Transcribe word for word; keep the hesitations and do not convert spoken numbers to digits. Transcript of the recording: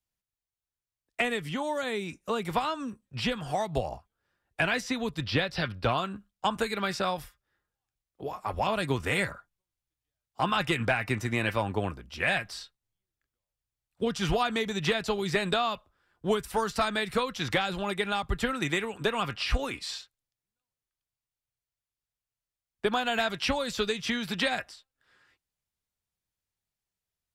And if you're a, like, if I'm Jim Harbaugh and I see what the Jets have done, I'm thinking to myself, why, why would I go there? I'm not getting back into the N F L and going to the Jets. Which is why maybe the Jets always end up with first-time head coaches. Guys want to get an opportunity. They don't, they don't have a choice. They might not have a choice, so they choose the Jets.